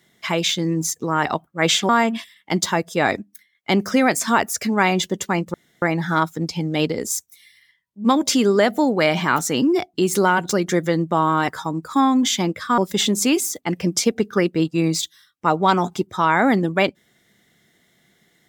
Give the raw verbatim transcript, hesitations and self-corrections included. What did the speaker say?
locations like Operational and Tokyo, and clearance heights can range between three and a half and ten metres. Multi-level warehousing is largely driven by Hong Kong, Shanghai efficiencies and can typically be used by one occupier, and the rent